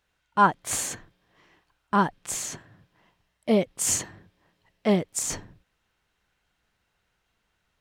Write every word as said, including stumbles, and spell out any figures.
uts, uts, its, its.